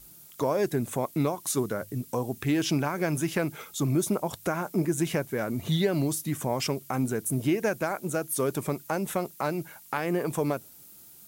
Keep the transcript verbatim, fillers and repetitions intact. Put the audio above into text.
Gold in Fort Knox oder in europäischen Lagern sichern, so müssen auch Daten gesichert werden. Hier muss die Forschung ansetzen. Jeder Datensatz sollte von Anfang an eine Information